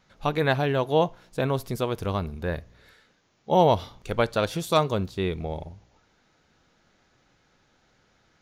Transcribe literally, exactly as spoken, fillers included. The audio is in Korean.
확인을 하려고 샌호스팅 서버에 들어갔는데 어 개발자가 실수한 건지 뭐